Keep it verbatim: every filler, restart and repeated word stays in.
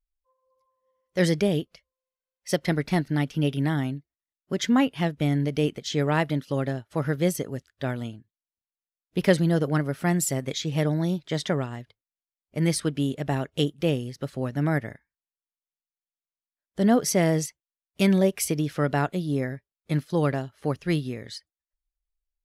There's a date, September tenth, nineteen eighty-nine, which might have been the date that she arrived in Florida for her visit with Darlene, because we know that one of her friends said that she had only just arrived, and this would be about eight days before the murder. The note says, in Lake City for about a year, in Florida for three years.